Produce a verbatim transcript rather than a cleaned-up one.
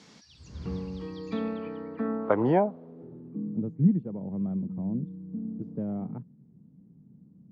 Bei mir, und das liebe ich aber auch an meinem Account, ist der